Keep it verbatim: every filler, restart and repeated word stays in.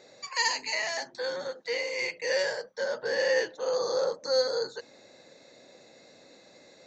I got to dig at the base of the sea.